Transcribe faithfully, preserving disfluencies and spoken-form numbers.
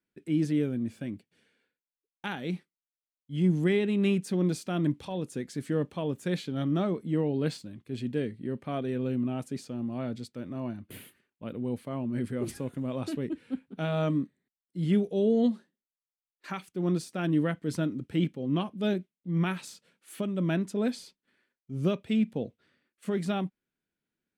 easier than you think. A, you really need to understand in politics, if you're a politician, I know you're all listening because you do. You're a part of the Illuminati, so am I. I just don't know I am. Like the Will Ferrell movie I was talking about last week. Um, you all have to understand you represent the people, not the mass fundamentalists, the people. For example,